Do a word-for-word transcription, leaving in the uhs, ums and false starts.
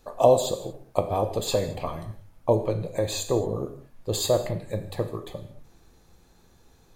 Also, about the same time, opened a store, the second in Tiverton.